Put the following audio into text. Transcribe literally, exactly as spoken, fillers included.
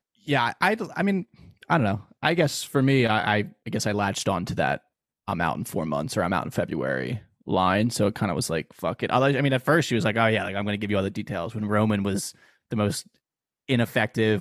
Yeah, I, I mean, I don't know. I guess for me, I, I guess I latched on to that I'm out in four months or I'm out in February line. So it kind of was like, fuck it. I mean, at first she was like, oh yeah, like I'm going to give you all the details when Roman was the most ineffective,